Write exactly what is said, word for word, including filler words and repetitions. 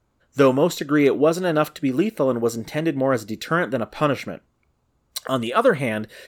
though most agree it wasn't enough to be lethal and was intended more as a deterrent than a punishment. On the other hand,